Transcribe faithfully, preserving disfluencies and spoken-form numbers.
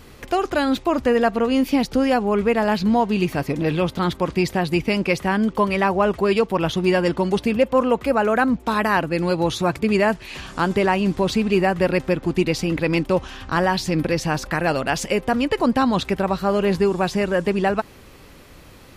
El sector transporte de la provincia estudia volver a las movilizaciones. Los transportistas dicen que están con el agua al cuello por la subida del combustible, por lo que valoran parar de nuevo su actividad ante la imposibilidad de repercutir ese incremento a las empresas cargadoras. Eh, también te contamos que trabajadores de Urbaser de Vilalba